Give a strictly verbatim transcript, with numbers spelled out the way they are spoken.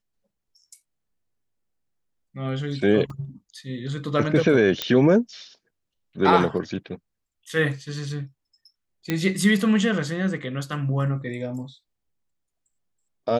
No, yo soy, Sí, to- sí, yo soy es que totalmente... ese de Humans, de lo Ah, mejorcito. sí, sí, sí, sí. Sí, sí, sí he visto muchas reseñas de que no es tan bueno que digamos.